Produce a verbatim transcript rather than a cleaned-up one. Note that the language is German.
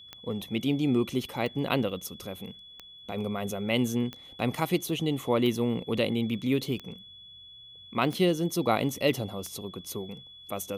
und mit ihm die Möglichkeiten, andere zu treffen. Beim gemeinsamen Mensen, beim Kaffee zwischen den Vorlesungen oder in den Bibliotheken. Manche sind sogar ins Elternhaus zurückgezogen, was das